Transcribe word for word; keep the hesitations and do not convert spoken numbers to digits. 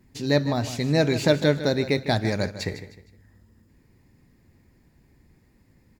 લેબમાં senior researcher તરીકે કાર્યરત છે.